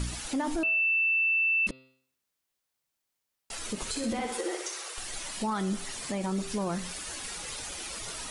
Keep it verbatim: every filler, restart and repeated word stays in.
An upper with two beds in it. One laid on the floor.